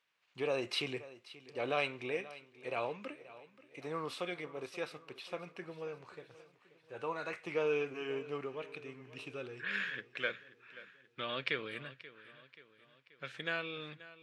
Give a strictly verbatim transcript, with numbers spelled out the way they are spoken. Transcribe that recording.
Yo era de Chile y hablaba inglés, era hombre y tenía un usuario que parecía sospechosamente como de mujer. Era toda una táctica de, de neuromarketing digital ahí. Claro. No, qué buena. Al final...